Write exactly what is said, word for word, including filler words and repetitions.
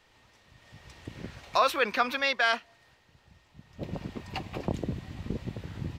Oswin, come to me, Bear.